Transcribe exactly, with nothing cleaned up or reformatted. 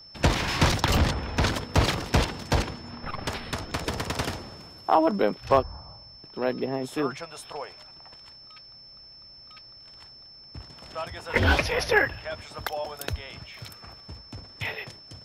I would have been fucked right behind too. Search and destroy. Targets are captured. Captures the ball and engage. Get it.